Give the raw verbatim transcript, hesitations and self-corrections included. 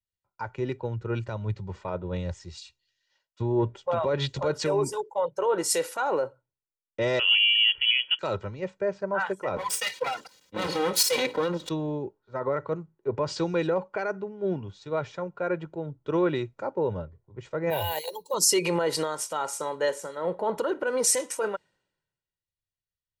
aquele controle tá muito bufado em assist. Tu, tu, tu Qual? pode, tu Quando pode ser você um. usa o controle, você fala? É. Claro, pra mim F P S é mouse ah, teclado. É teclado. Uhum, sim. E quando tu. Agora, quando eu posso ser o melhor cara do mundo, se eu achar um cara de controle, acabou, mano. O bicho vai ganhar. Ah, eu não consigo imaginar uma situação dessa, não. O controle pra mim sempre foi mais.